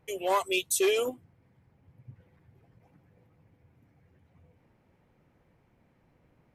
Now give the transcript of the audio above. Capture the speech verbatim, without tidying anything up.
you want me to?